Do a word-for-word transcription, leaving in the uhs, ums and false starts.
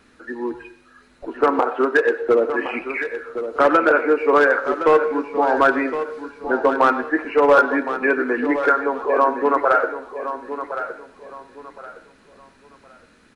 بود، خصوصا محصولات استراتژیک. قبلا در اختیار شورای اقتصاد بود، ما آمدیم نظام مهندسی کشاورزی، بنیاد ملی گندم کاران، دو نفر